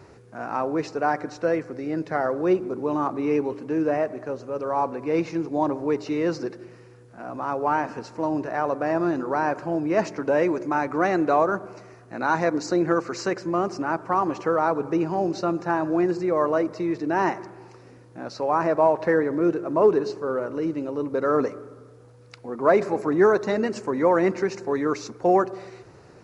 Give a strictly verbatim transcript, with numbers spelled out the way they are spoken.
Uh, I wish that I could stay for the entire week, but will not be able to do that because of other obligations, one of which is that uh, my wife has flown to Alabama and arrived home yesterday with my granddaughter, and I haven't seen her for six months, and I promised her I would be home sometime Wednesday or late Tuesday night. Uh, so I have ulterior motives for uh, leaving a little bit early. We're grateful for your attendance, for your interest, for your support.